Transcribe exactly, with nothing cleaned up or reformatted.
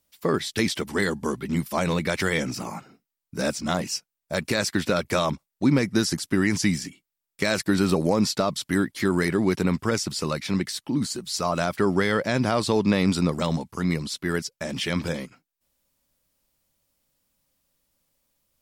First taste of rare bourbon you finally got your hands on. That's nice. At Caskers dot com, we make this experience easy. Caskers is a one-stop spirit curator with an impressive selection of exclusive, sought-after, rare, and household names in the realm of premium spirits and champagne.